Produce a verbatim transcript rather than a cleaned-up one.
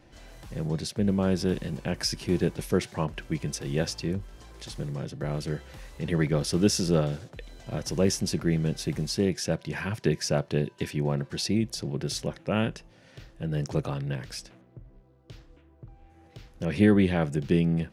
And we'll just minimize it and execute it. The first prompt we can say yes to. Just minimize the browser. And here we go. So this is a, uh, it's a license agreement. So you can say accept. You have to accept it if you want to proceed. So we'll just select that and then click on next. Now here we have the Bing